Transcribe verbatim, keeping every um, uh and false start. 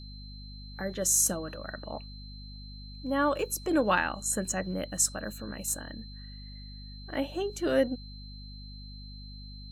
are just so adorable. Now, it's been a while since I've knit a sweater for my son. I hate to admit